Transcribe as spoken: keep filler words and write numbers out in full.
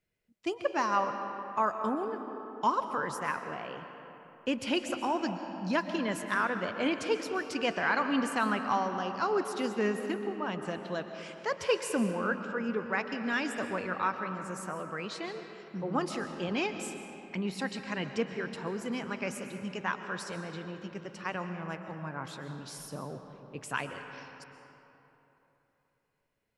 Think about our own offers that way. It takes all the yuckiness out of it, and it takes work to get there. I don't mean to sound like all like, oh, it's just a simple mindset flip. That takes some work for you to recognize that what you're offering is a celebration. But once you're in it and you start to kind of dip your toes in it, and like I said, you think of that first image and you think of the title and you're like, oh my gosh, they're gonna be so excited.